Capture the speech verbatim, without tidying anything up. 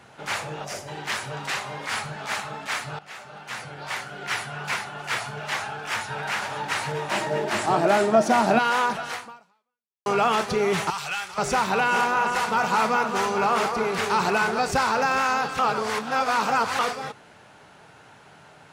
أهلا وسهلا مولاتي، أهلا وسهلا مرحبا مولاتي، أهلا وسهلا قالوا نبهر